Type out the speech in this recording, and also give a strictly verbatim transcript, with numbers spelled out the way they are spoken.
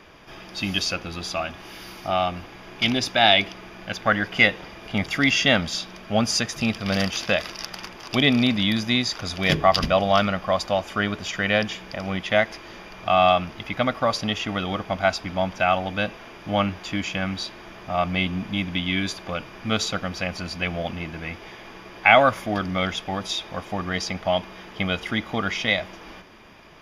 So you can just set those aside. Um, in this bag, as part of your kit, came three shims, one sixteenth of an inch thick. We didn't need to use these because we had proper belt alignment across all three with the straight edge, and when we checked, um, if you come across an issue where the water pump has to be bumped out a little bit, one, two shims uh, may need to be used, but most circumstances they won't need to be. Our Ford Motorsports, or Ford Racing pump, came with a three-quarter shaft.